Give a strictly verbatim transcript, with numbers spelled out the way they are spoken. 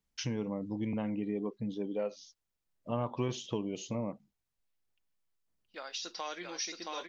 düşünüyorum. Hani bugünden geriye bakınca biraz anakronist oluyorsun ama. Ya işte tarihin o şekilde